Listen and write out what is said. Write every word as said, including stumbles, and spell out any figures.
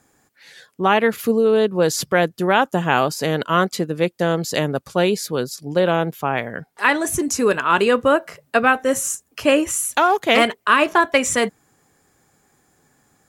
Lighter fluid was spread throughout the house and onto the victims, and the place was lit on fire. I listened to an audiobook about this case. Oh, okay. And I thought they said